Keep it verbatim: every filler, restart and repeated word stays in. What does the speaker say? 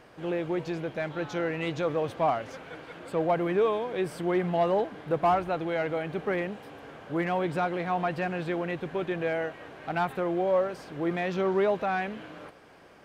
which is the temperature in each of those parts. So what we do is we model the parts that we are going to print. We know exactly how much energy we need to put in there, and afterwards we measure real time